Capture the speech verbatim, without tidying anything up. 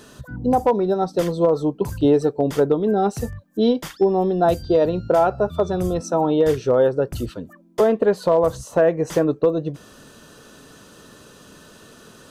E na palmilha nós temos o azul turquesa com predominância e o nome Nike Air em prata, fazendo menção aí às joias da Tiffany. A entressola segue sendo toda de